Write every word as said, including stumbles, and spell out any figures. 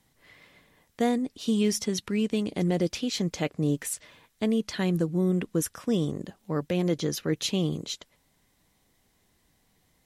Then he used his breathing and meditation techniques any time the wound was cleaned or bandages were changed.